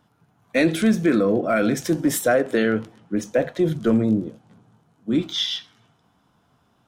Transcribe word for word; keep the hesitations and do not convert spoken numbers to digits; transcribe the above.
Entries below are listed beside their respective dominion, which